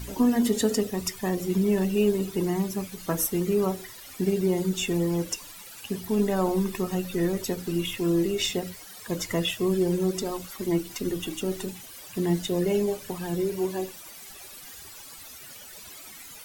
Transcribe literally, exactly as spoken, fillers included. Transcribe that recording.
Hakuna chochote katika azimio hili kinaweza kufasiriwa dhidi ya nchi yoyote, kikundi au mtu haki yoyote ya kujishughulisha katika shughuli yoyote au kufanya kitendo chochote kinacholenga kuharibu haki